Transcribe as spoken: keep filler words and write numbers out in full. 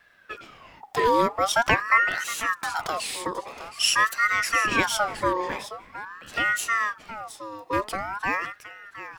但也不是通过你实体的书，实体的书也是会买，因此有种有